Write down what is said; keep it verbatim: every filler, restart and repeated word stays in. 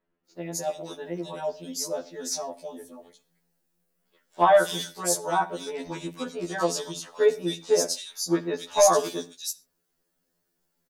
stands out more than anyone else in the U S here in California, don't we? Fire can spread rapidly, and when you put these arrows and we create these tips with this tar, with this